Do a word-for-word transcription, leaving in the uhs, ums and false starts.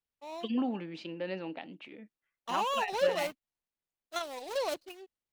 哦。公路旅行的那种感觉，然哦，后后来回来我以为嗯，我以为听